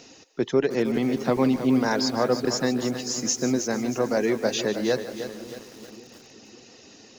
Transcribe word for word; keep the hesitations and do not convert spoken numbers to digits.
به طور علمی می توانیم این مرزها را بسنجیم که سیستم زمین را برای بشریت